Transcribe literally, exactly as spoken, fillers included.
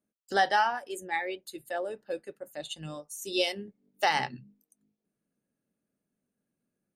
Vladar is married to fellow poker professional Cien Pham.